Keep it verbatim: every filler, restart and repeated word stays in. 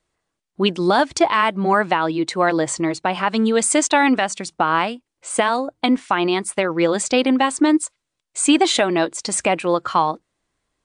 We'd love to add more value to our listeners by having you assist our investors buy, sell, and finance their real estate investments. See the show notes to schedule a call.